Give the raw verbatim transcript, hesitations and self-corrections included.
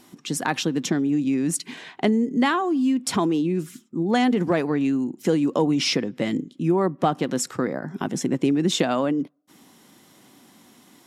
which is actually the term you used. And now you tell me you've landed right where you feel you always should have been, your bucket list career, obviously the theme of the show. And